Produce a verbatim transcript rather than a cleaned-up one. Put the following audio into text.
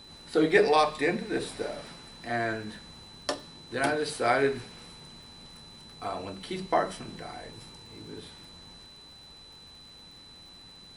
So you get locked into this stuff. And then I decided, uh, when Keith Parkson died, he was